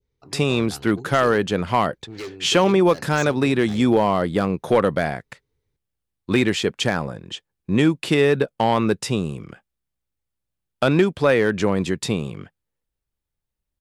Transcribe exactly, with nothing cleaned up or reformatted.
teams through courage and heart. Show me what kind of leader you are, young quarterback. Leadership challenge. New kid on the team. A new player joins your team.